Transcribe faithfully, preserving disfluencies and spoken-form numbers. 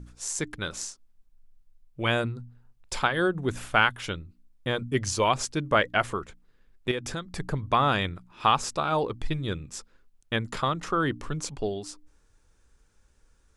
sickness. When, tired with faction and exhausted by effort, they attempt to combine hostile opinions and contrary principles,